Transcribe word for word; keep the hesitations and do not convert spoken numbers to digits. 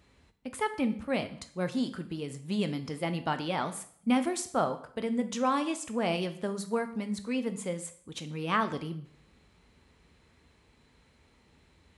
Except in print, where he could be as vehement as anybody else, never spoke but in the driest way of those workmen's grievances, which in reality